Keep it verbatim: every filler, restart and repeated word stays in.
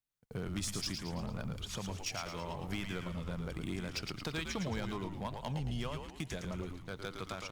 biztosítva van az ember szabadsága, védve van az emberi élet, stb. Tehát egy csomó olyan dolog van, ami miatt kitermelődhetett a társadalom.